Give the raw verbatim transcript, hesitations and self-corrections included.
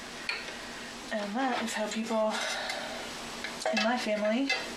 And that is how people in my family